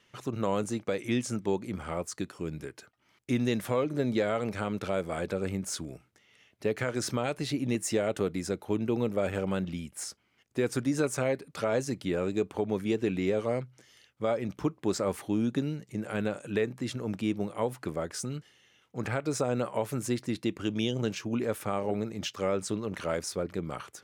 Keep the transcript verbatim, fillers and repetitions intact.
achtundneunzig bei Ilsenburg im Harz gegründet. In den folgenden Jahren kamen drei weitere hinzu. Der charismatische Initiator dieser Gründungen war Hermann Lietz. Der zu dieser Zeit dreißigjährige promovierte Lehrer war in Putbus auf Rügen in einer ländlichen Umgebung aufgewachsen und hatte seine offensichtlich deprimierenden Schulerfahrungen in Stralsund und Greifswald gemacht.